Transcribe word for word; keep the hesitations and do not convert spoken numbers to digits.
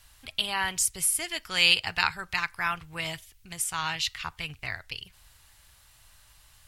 and specifically about her background with massage cupping therapy.